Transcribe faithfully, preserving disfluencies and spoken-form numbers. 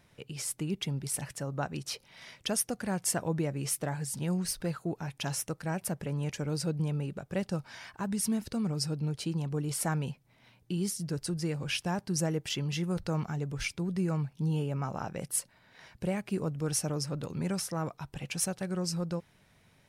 istý, čím by sa chcel baviť. Častokrát sa objaví strach z neúspechu a častokrát sa pre niečo rozhodneme iba preto, aby sme v tom rozhodnutí neboli sami. Ísť do cudzieho štátu za lepším životom alebo štúdiom nie je malá vec. Pre aký odbor sa rozhodol Miroslav a prečo sa tak rozhodol?